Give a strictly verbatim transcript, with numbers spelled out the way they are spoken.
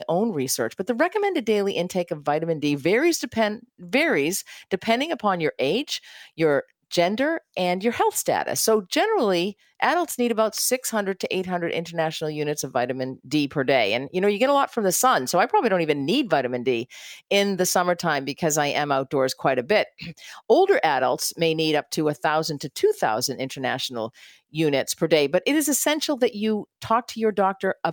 own research, but the recommended daily intake of vitamin D varies depend varies depending upon your age, your gender, and your health status. So generally, adults need about six hundred to eight hundred international units of vitamin D per day. And, you know, you get a lot from the sun. So I probably don't even need vitamin D in the summertime because I am outdoors quite a bit. Older adults may need up to one thousand to two thousand international units per day. But it is essential that you talk to your doctor